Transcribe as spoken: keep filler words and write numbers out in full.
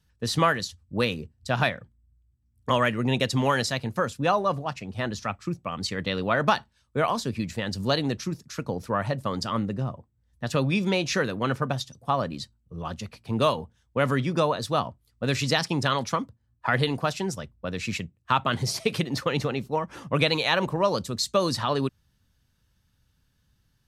the smartest way to hire. All right, we're going to get to more in a second. First, we all love watching Candace drop truth bombs here at Daily Wire, but we are also huge fans of letting the truth trickle through our headphones on the go. That's why we've made sure that one of her best qualities, logic, can go wherever you go as well. Whether she's asking Donald Trump hard-hitting questions like whether she should hop on his ticket in twenty twenty-four or getting Adam Carolla to expose Hollywood